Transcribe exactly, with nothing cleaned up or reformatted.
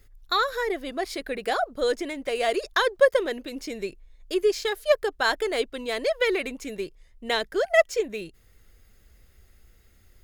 ఆహార విమర్శకుడిగా భోజనం తయారీ అద్భుతమనిపించింది, ఇది షెఫ్ యొక్క పాక నైపుణ్యాన్ని వెల్లడించింది, నాకు నచ్చింది.